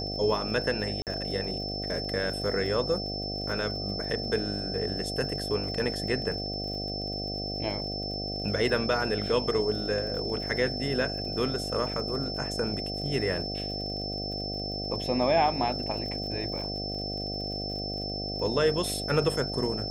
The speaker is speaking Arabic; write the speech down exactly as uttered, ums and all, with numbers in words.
هو عامة هي يعني ك... ك في الرياضة أنا بحب الاستاتيكس والميكانيكس جدا، اه بعيدا بقى عن الجبر وال... والحاجات دي، لا دول الصراحة دول أحسن بكتير يعني. طب ثانوية عامة عدت عليك ازاي بقى؟ والله بص، أنا دفعة كورونا